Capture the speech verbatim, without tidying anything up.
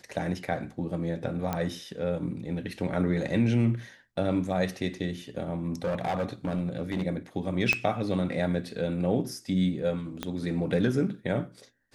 Kleinigkeiten programmiert. Dann war ich ähm, in Richtung Unreal Engine ähm, war ich tätig. Ähm, dort arbeitet man äh, weniger mit Programmiersprache, sondern eher mit äh, Nodes, die ähm, so gesehen Modelle sind, ja.